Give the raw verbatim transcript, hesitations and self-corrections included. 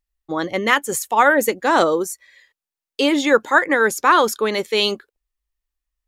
one, and that's as far as it goes, is your partner or spouse going to think,